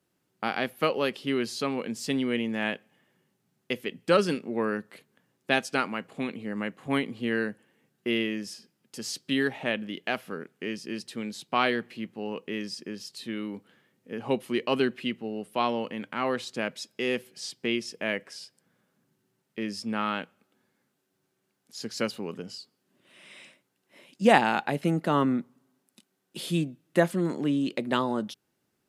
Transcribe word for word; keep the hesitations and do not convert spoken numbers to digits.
I, I felt like he was somewhat insinuating that if it doesn't work, that's not my point here. My point here is to spearhead the effort, is is to inspire people, is is to hopefully other people will follow in our steps if SpaceX is not successful with this. Yeah, I think um, he definitely acknowledged